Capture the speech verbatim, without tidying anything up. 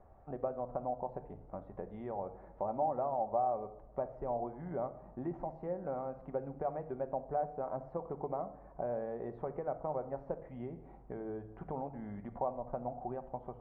les bases d'entraînement en course à pied, enfin, c'est-à-dire euh, vraiment là on va euh, passer en revue hein, l'essentiel, hein, ce qui va nous permettre de mettre en place un, un socle commun euh, et sur lequel après on va venir s'appuyer euh, tout au long du, du programme d'entraînement Courir trois cent soixante.